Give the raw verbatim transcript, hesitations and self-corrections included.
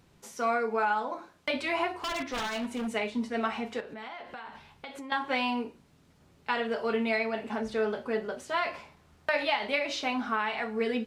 so well. They do have quite a drying sensation to them, I have to admit, but it's nothing out of the ordinary when it comes to a liquid lipstick. So yeah, there is Shanghai, a really